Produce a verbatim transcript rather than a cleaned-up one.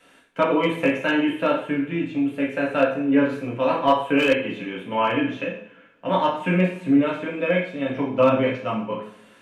Tabii oyun seksen yüz saat sürdüğü için bu seksen saatin yarısını falan at sürerek geçiriyorsun. O ayrı bir şey. Ama at sürmesi simülasyon demek için yani çok dar bir açıdan bu bakış